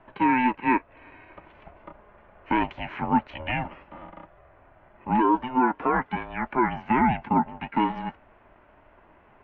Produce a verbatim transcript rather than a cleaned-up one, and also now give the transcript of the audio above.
Period. Thank you for what you do. We all do our part, and your part is very important because